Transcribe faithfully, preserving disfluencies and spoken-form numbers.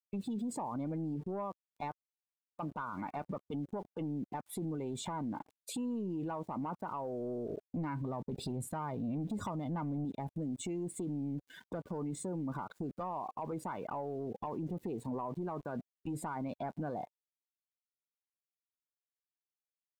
วิธีที่สองเนี่ยมันมีพวกแอปต่างๆอ่ะแอปแบบเป็นพวกเป็นแอปซิมูเลชันอ่ะที่เราสามารถจะเอางานของเราไปเทสได้อย่างนี้ที่เขาแนะนำมันมีแอปหนึ่งชื่อ Synchronism ค่ะคือก็เอาไปใส่เอาเอาอินเทอร์เฟซของเราที่เราจะดีไซน์ในแอปนั่นแหละ